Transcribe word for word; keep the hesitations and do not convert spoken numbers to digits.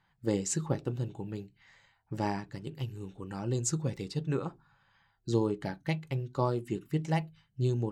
về sức khỏe tâm thần của mình và cả những ảnh hưởng của nó lên sức khỏe thể chất nữa. Rồi cả cách anh coi việc viết lách như một